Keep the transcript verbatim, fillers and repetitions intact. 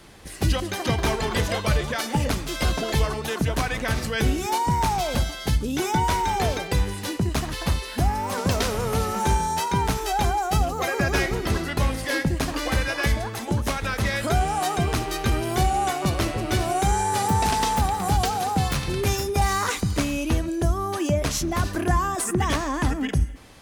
Jump, jump around if your body can move. Move around if your body can twist. Yeah, yeah. What is the thing? We bounce again. What is the thing? Move on again. Меня ты ревнуешь напрасно.